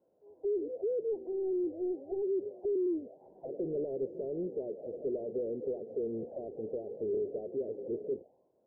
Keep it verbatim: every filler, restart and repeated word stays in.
I think a lot of fun, like just a lot of interacting, class interacting with that. Yes, this is